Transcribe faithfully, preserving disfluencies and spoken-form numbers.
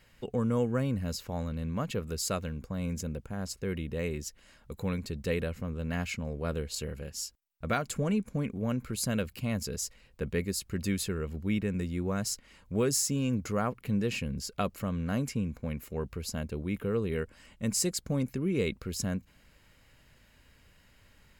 or no rain has fallen in much of the southern plains in the past thirty days, according to data from the National Weather Service. About twenty point one percent of Kansas, the biggest producer of wheat in the U S, was seeing drought conditions, up from nineteen point four percent a week earlier and six point three eight percent